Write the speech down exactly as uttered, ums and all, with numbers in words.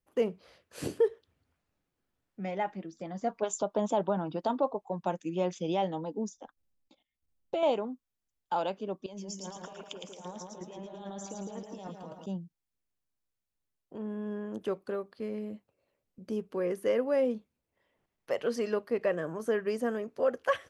Sí. Mela, pero usted no se ha puesto a pensar, bueno, yo tampoco compartiría el cereal, no me gusta. Pero, ahora que lo pienso, usted no cree que estamos perdiendo la noción del tiempo aquí. Mm, yo creo que di puede ser, güey. Pero si lo que ganamos es risa, no importa.